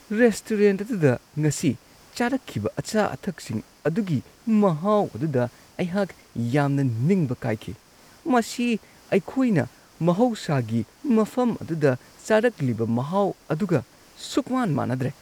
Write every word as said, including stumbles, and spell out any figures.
Restaurant ꯑꯗꯨꯗ ꯉꯁꯤ ꯆꯥꯔꯛꯈꯤꯕ ꯑꯆꯥ-ꯑꯊꯛꯁꯤꯡ ꯑꯗꯨꯒꯤ ꯃꯍꯥꯎ ꯑꯗꯨꯗ ꯑꯩꯍꯥꯛ ꯌꯥꯝꯅ ꯅꯤꯡꯕ ꯀꯥꯏꯈꯤ ꯫ ꯃꯁꯤ ꯑꯩꯈꯣꯏꯅ ꯃꯍꯧꯁꯥꯒꯤ ꯃꯐꯝ ꯑꯗꯨꯗ ꯆꯥꯔꯛꯂꯤꯕ ꯃꯍꯥꯎ ꯑꯗꯨꯒ ꯁꯨꯛꯃꯥꯟ-ꯃꯥꯟꯅꯗ꯭ꯔꯦ ꯫